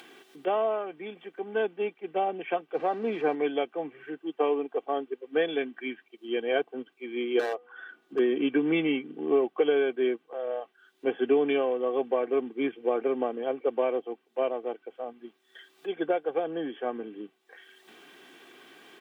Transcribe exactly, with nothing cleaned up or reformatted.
دا ډیل چې کوم نه دی کې دا نشان کسان نه شامل لا کوم ففټي ټو تھاؤزنډ کسان چې په مین لینډ کریز کې دي یعنی ایتھنز کې دي یا د ایډومینی کله د میسیډونیا او دغه بارډر گریس بارډر باندې هلته بارہ سو بارہ ہزار کسان دي دي کې دا کسان نه شامل دي